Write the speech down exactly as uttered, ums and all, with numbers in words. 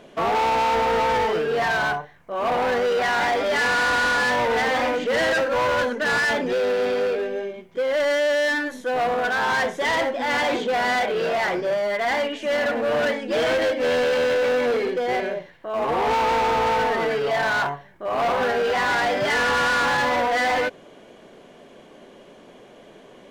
Oh ja, oh ja, ja, شربوني تنصر سد أشاري على شربون قلبي oh ja, oh ja, ja.